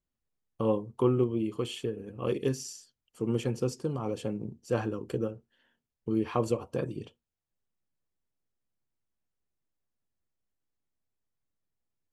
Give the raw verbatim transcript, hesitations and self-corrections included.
اه كله بيخش اي اس انفورميشن سيستم علشان سهلة وكده، ويحافظوا على التقدير.